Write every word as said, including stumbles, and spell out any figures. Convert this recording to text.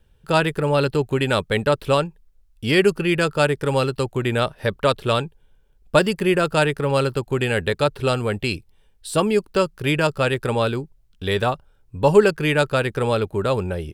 కార్యక్రమాలతో కూడిన పెంటాథ్లాన్, ఏడు క్రీడా కార్యక్రమాలతో కూడిన హెప్టాథ్లాన్, పది క్రీడా కార్యక్రమాలతో కూడిన డెకాథ్లాన్ వంటి సంయుక్త క్రీడా కార్యక్రమాలు లేదా బహుళ క్రీడా కార్యక్రమాలు కూడా ఉన్నాయి.